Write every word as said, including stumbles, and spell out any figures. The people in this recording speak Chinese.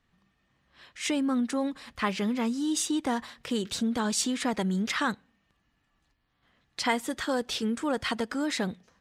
睡梦中，他仍然依稀的可以听到蟋蟀的鸣唱。柴斯特停住了他的歌声，